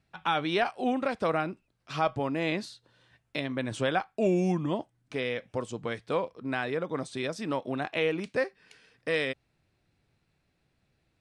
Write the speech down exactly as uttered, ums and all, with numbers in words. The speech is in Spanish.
Había un restaurante japonés en Venezuela, uno, que por supuesto nadie lo conocía, sino una élite. Eh,